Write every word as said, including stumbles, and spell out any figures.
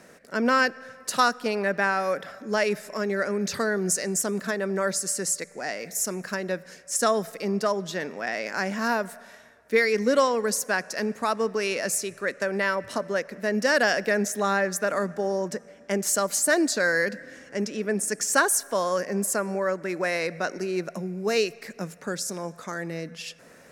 I'm not talking about life on your own terms in some kind of narcissistic way, some kind of self-indulgent way. I have very little respect and probably a secret, though now public, vendetta against lives that are bold and self-centered and even successful in some worldly way, but leave a wake of personal carnage.